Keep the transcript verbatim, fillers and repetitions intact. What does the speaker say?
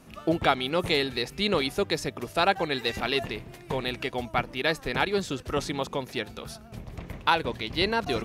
Un camino que el destino hizo que se cruzara con el de Zalete, con el que compartirá escenario en sus próximos conciertos. Algo que llena de orgullo